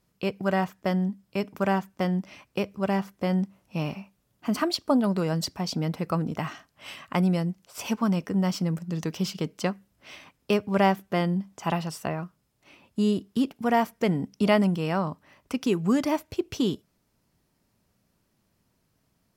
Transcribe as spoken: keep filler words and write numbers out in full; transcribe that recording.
It would have been, it would have been, it would have been. 예, 한 삼십 번 정도 연습하시면 될 겁니다. 아니면 세 번에 끝나시는 분들도 계시겠죠? It would have been. 잘하셨어요. 이 it would have been 이라는 게요. 특히 would have pp